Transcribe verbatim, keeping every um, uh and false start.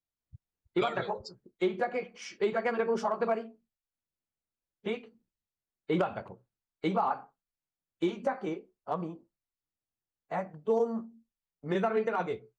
এবার দেখো এইটাকে এইটাকে আমি এরকম সরাতে পারি, ঠিক? এইবার দেখো, এইবার এইটাকে আমি একদম মেজারমেন্টের আগে